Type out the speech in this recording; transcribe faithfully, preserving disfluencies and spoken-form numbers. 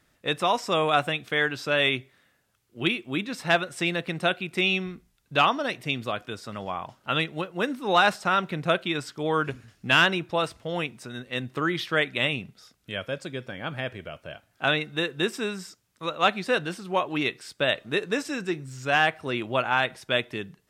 It's also, I think, fair to say we we just haven't seen a Kentucky team dominate teams like this in a while. I mean, when, when's the last time Kentucky has scored ninety-plus points in, in three straight games? Yeah, that's a good thing. I'm happy about that. I mean, th- this is, like you said, this is what we expect. Th- this is exactly what I expected